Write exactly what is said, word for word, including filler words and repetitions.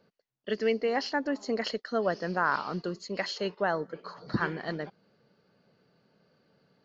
Rydw i'n deall nad wyt ti'n gallu clywed yn dda, ond wyt ti'n gallu gweld y cwpan yn y